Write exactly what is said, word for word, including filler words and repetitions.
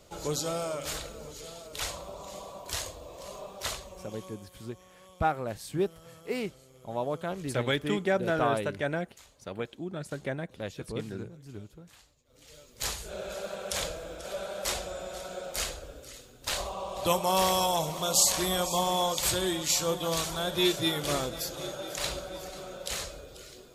Ça va être diffusé par la suite. Et on va avoir quand même des Ça va être où, Gab, dans taille. le Stade Canac? Ça va être où dans le Stade Canac? Ben, je sais pas, dis-le, dis-le, toi. دو ماه مستی ما طی شد و ندیدیمت